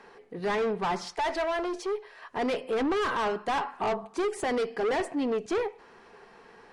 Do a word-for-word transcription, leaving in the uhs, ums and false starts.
rhyme વાંચતા જવાની છે અને એમાં આવતા ઓબ્જેક્ટ્સ અને કલર્સની નીચે